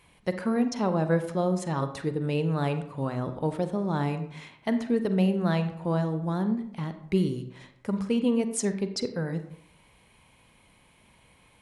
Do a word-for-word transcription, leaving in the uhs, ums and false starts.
The current, however, flows out through the mainline coil over the line and through the mainline coil one at B, completing its circuit to earth.